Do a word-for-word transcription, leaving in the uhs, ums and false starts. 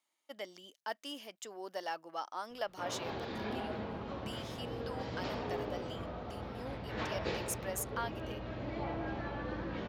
ದೇಶದಲ್ಲಿ ಅತಿ ಹೆಚ್ಚು ಓದಲಾಗುವ ಆಂಗ್ಲ ಭಾಷೆಯ ಪತ್ರಿಕೆಯು ದಿ ಹಿಂದೂ ಅನಂತರದಲ್ಲಿ ದಿ ನ್ಯೂ ಇಂಡಿಯನ್ ಎಕ್ಸ್‌ಪ್ರೆಸ್ ಆಗಿದೆ.